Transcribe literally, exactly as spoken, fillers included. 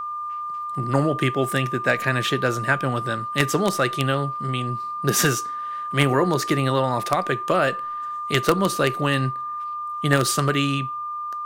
normal people think that that kind of shit doesn't happen with them. It's almost like, you know, I mean, this is, I mean, we're almost getting a little off topic, but it's almost like when, you know, somebody